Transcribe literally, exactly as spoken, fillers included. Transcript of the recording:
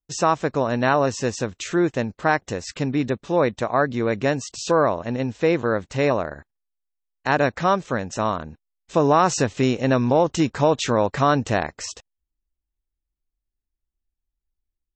Philosophical analysis of truth and practice can be deployed to argue against Searle and in favor of Taylor. At a conference on philosophy in a multicultural context,